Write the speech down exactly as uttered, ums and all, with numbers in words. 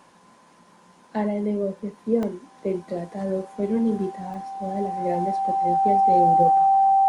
A la negociación del tratado fueron invitadas todas las grandes potencias de Europa.